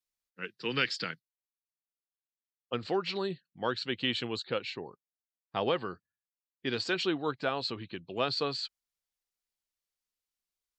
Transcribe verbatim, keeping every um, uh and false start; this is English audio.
All right, till next time. Unfortunately, Mark's vacation was cut short. However, it essentially worked out so he could bless us